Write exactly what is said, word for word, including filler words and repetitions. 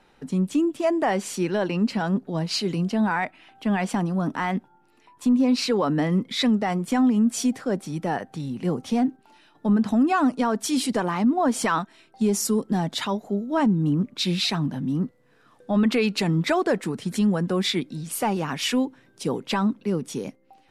今今天的喜乐凌晨，我是林真儿，真儿向您问安。今天是我们圣诞降临期特辑的第六天，我们同样要继续的来默想耶稣那超乎万名之上的名。我们这一整周的主题经文都是以赛亚书九章六节，